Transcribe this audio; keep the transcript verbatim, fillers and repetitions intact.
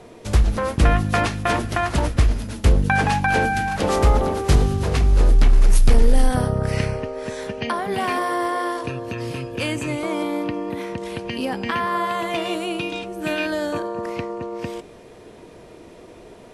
Your eyes.